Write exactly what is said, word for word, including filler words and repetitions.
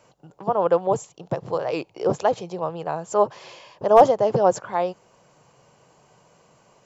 one of the most impactful, like it was life changing for me lah. So when I watched the entire film I was crying